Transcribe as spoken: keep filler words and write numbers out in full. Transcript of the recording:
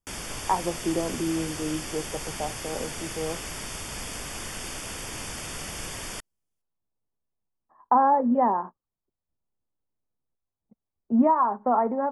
as a student, be engaged with the professor or tutor? Uh, yeah. Yeah, so I do have